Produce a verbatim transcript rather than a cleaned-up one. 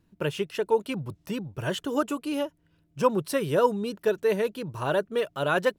प्रशिक्षकों की बुद्धि भ्रष्ट हो चुकी है जो मुझसे यह उम्मीद करते हैं कि भारत में अराजक